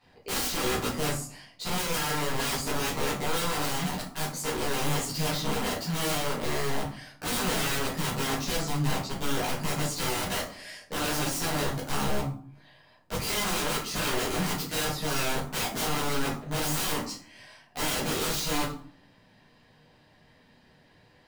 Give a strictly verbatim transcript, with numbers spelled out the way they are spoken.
issue, because Charlie Arnold was the Michael Obama, and I had absolutely no hesitation at that time in putting it on the cover. I chose him not to be a cover star, but there was a sort of um, peculiar ritual that you had to go through that then would present uh, the issue